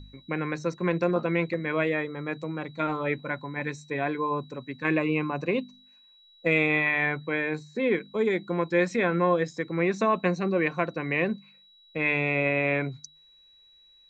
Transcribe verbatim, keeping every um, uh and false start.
Bueno, me estás comentando también que me vaya y me meto a un mercado ahí para comer este, algo tropical ahí en Madrid. Eh, pues sí, oye, como te decía, no, este, como yo estaba pensando viajar también, eh,